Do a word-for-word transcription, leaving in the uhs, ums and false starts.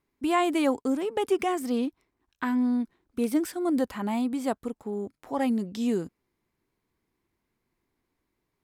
बे आयदायाव ओरैबादि गाज्रि, आं बेजों सोमोन्दो थानाय बिजाबफोरखौ फरायनो गियो।